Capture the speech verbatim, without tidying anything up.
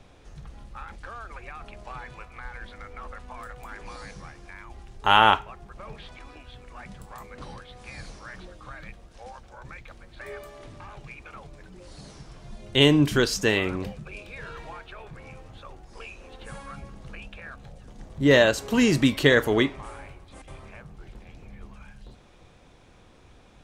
I'm currently occupied with matters in another part of my mind right now. Ah. But for those students who'd like to run the course again for extra credit or for a makeup exam, I'll leave it open. Interesting. I won't be here to watch over you, so please, children, be careful. Yes, please be careful. We